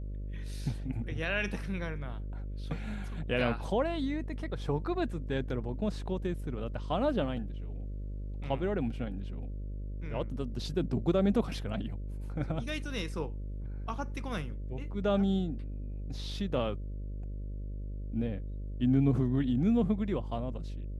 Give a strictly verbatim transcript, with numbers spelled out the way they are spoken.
やられた感があるな。いやでもこれ言うて結構植物って言ったら僕も思考停止するわ。だって花じゃないんでしょ。食べられもしないんでしょ。うん、あとだって自然毒ダミとかしかないよ。意外とね、そう上がってこないよ。毒ダミ、シダ、ね、犬のふぐり、犬のふぐりは花だし。